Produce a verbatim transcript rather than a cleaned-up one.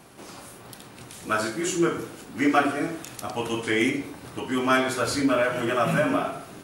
Να ζητήσουμε, Δήμαρχε, από το ΤΕΙ, το οποίο μάλιστα σήμερα έχουμε για ένα θέμα